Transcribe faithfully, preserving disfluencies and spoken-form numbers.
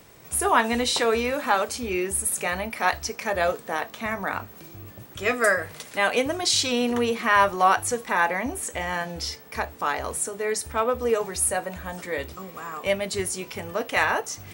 So I'm going to show you how to use the Scan and Cut to cut out that camera. Giver. Now in the machine we have lots of patterns and cut files, so there's probably over seven hundred oh, wow. images you can look at.